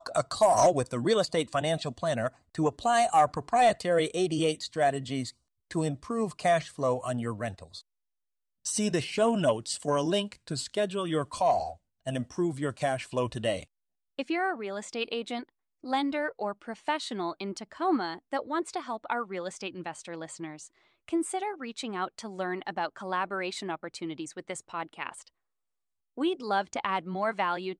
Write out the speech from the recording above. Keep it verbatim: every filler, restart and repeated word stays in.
a call with the Real Estate Financial Planner to apply our proprietary eighty-eight strategies to improve cash flow on your rentals. See the show notes for a link to schedule your call and improve your cash flow today. If you're a real estate agent, lender, or professional in Tacoma that wants to help our real estate investor listeners, consider reaching out to learn about collaboration opportunities with this podcast. We'd love to add more value